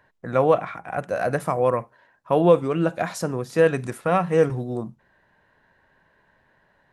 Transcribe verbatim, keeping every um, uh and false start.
اللي هو أح- أد- ادافع ورا. هو بيقول لك احسن وسيله للدفاع هي الهجوم.